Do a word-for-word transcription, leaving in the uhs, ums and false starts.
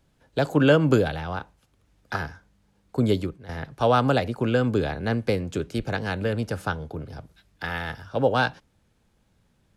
แล้วคุณเริ่มเบื่อแล้วอะอ่ะคุณอย่าหยุดนะฮะเพราะว่าเมื่อไหร่ที่คุณเริ่มเบื่อนั่นเป็นจุดที่พนักงานเริ่มที่จะฟังคุณครับอ่าเขาบอกว่า